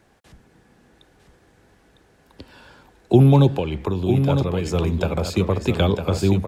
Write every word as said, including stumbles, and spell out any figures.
Un monopoli produït a través de la integració vertical es diu